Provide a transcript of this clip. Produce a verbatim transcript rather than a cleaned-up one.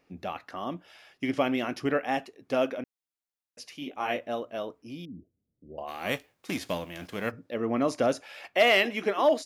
dot com. You can find me on Twitter at Doug, T I L L E Y. Please follow me on Twitter. Everyone else does. And you can also